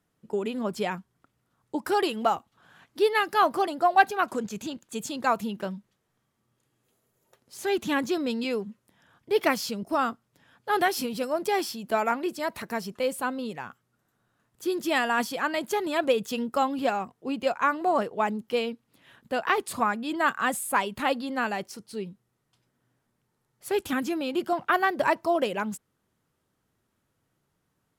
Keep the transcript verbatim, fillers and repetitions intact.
牛奶互食，有可能无？囡仔敢有可能讲我即马困一天一醒到天光？所以听众朋友，你甲想看，咱有当想想讲，这时大人，你真正读壳是缀啥物啦？真正啦是安尼遮尔啊袂成功哟，为着翁某的冤家，着爱带囡仔啊晒胎囡仔来出水。所以听众朋友，你讲啊，咱着爱鼓励人。